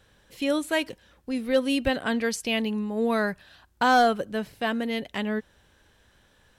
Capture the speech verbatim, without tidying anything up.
Feels like we've really been understanding more of the feminine energy